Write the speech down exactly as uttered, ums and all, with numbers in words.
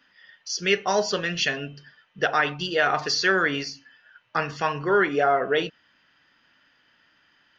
Smith also mentioned the idea of a series on Fangoria Radio.